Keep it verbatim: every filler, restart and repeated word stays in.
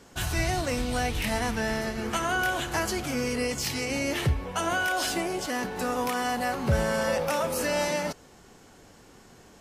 Feeling like heaven. oh, 아직 이르지. oh, 시작도 안 한 my obsession.